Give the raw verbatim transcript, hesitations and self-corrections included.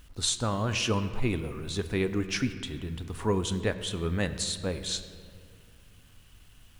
The stars shone paler, as if they had retreated into the frozen depths of immense space.